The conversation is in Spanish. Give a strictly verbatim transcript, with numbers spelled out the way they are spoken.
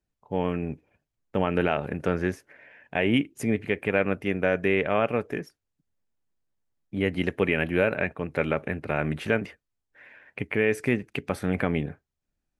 con tomando helado. Entonces, ahí significa que era una tienda de abarrotes y allí le podrían ayudar a encontrar la entrada a Michilandia. ¿Qué crees que, que pasó en el camino?